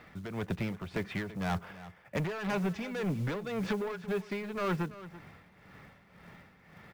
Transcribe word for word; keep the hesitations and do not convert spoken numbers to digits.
He's been with the team for six years now. And Darren, has the team been building towards this season, or is it